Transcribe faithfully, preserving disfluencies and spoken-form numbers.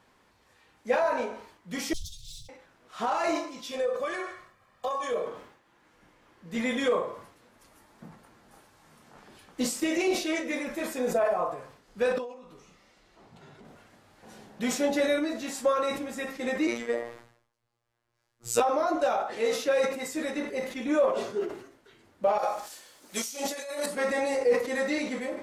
Yani düşün, hay içine koyup alıyor. Diriliyor. İstediğin şeyi diriltirsiniz hay aldı. Ve doğrudur. Düşüncelerimiz cismaniyetimizi etkilediği gibi zaman da eşyayı tesir edip etkiliyor. Bak, düşüncelerimiz bedeni etkilediği gibi